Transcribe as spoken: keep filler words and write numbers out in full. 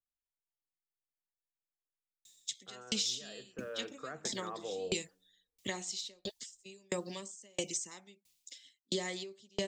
Tipo de Um, yeah, it's assistir de a aproveitar o graphic final do novel. dia pra assistir algum filme, alguma série, sabe. E aí eu queria